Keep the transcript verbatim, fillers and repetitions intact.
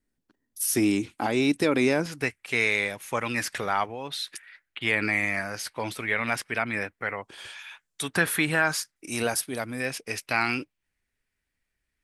Sí, hay teorías de que fueron esclavos quienes construyeron las pirámides, pero tú te fijas y las pirámides están